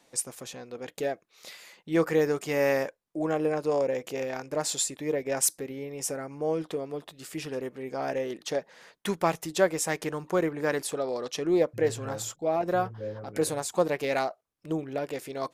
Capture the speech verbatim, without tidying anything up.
che sta facendo, perché io credo che un allenatore che andrà a sostituire Gasperini sarà molto ma molto difficile replicare il, cioè tu parti già che sai che non puoi replicare il suo lavoro, cioè lui ha preso una squadra, ha preso una squadra che era nulla, che fino a